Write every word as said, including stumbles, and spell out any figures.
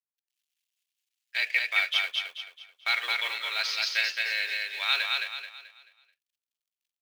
E che faccio? Parlo con l'assistente virtuale?